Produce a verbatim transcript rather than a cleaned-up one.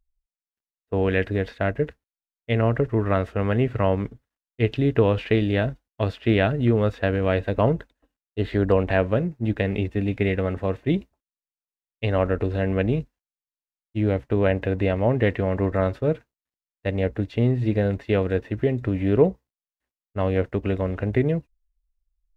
So let's get started. In order to transfer money from Italy to Australia, Austria, you must have a Wise account. If you don't have one, you can easily create one for free. In order to send money, you have to enter the amount that you want to transfer. Then you have to change the currency of recipient to euro. Now you have to click on continue.